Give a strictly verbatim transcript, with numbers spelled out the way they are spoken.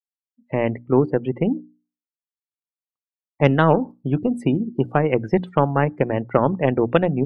and close everything. And now you can see if I exit from my command prompt and open a new